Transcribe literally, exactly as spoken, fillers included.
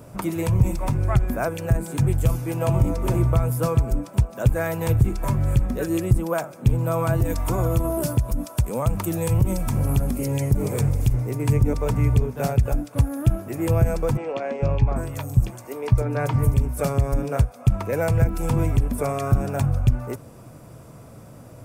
Killing me, having nice, she be jumping on me, when he bounce on me. That's the energy, that's the reason why me know I let go. You want killing me, you want killing me. Baby, shake your body, go down, down. Baby, want your body, want your mind. See me turn up, see me turn up. Girl, I'm liking where you turn up.